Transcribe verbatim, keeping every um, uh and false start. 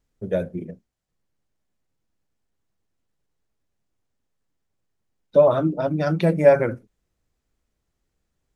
हो जाती है। तो हम हम हम क्या किया करते